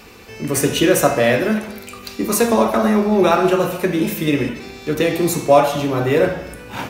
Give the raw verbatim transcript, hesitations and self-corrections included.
Você tira essa pedra e você coloca ela em algum lugar onde ela fica bem firme. Eu tenho aqui um suporte de madeira